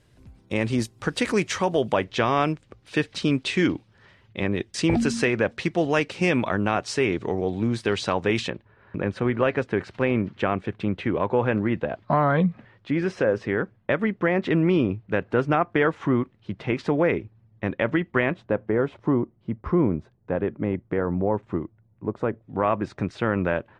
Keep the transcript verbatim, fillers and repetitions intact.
And he's particularly troubled by John fifteen two. And it seems to say that people like him are not saved or will lose their salvation. And so he'd like us to explain John fifteen two. I'll go ahead and read that. All right. Jesus says here, "Every branch in me that does not bear fruit, he takes away. And every branch that bears fruit, he prunes, that it may bear more fruit." Looks like Rob is concerned that